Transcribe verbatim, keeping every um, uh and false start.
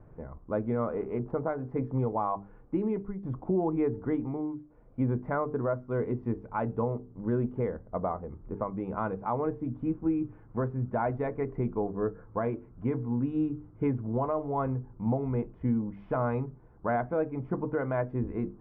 You know, like, you know, it, it sometimes it takes me a while. Damian Priest is cool. He has great moves. He's a talented wrestler. It's just I don't really care about him, if I'm being honest. I want to see Keith Lee versus Dijak at TakeOver, right? Give Lee his one-on-one moment to shine, right? I feel like in triple threat matches, it